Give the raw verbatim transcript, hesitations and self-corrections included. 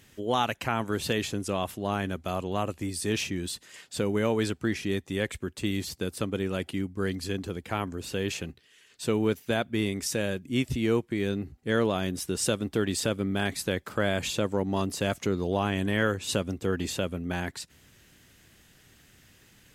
a lot of conversations offline about a lot of these issues. So we always appreciate the expertise that somebody like you brings into the conversation. So with that being said, Ethiopian Airlines, the seven thirty-seven MAX that crashed several months after the Lion Air seven thirty-seven MAX,